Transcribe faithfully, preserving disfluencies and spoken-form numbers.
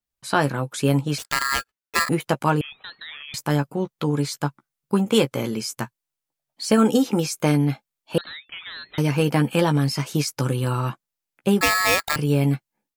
sairauksien historiaa yhtä paljon ja kulttuurista kuin tieteellistä. Se on ihmisten he- ja heidän elämänsä historiaa, ei värien